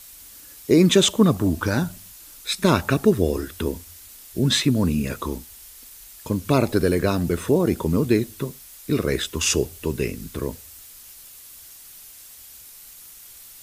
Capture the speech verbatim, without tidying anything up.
e in ciascuna buca sta capovolto un simoniaco, con parte delle gambe fuori, come ho detto, il resto sotto dentro.